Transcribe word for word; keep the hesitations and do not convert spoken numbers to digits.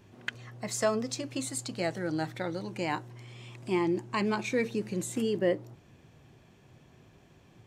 I've sewn the two pieces together and left our little gap. And I'm not sure if you can see, but